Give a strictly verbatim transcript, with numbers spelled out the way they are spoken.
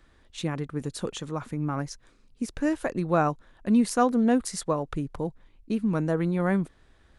she added with a touch of laughing malice. "He's perfectly well, and you seldom notice well people, even when they're in your own."